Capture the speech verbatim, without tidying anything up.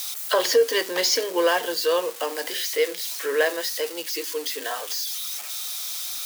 El seu tret més singular resol al mateix temps problemes tècnics i funcionals.